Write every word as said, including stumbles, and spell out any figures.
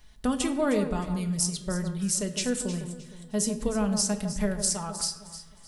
"Don't you worry about me, Missus Burden," he said cheerfully, as he put on a second pair of socks.